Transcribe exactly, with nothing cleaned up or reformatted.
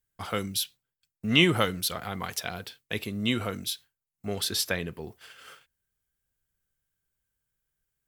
homes, new homes, I, I might add, making new homes more sustainable.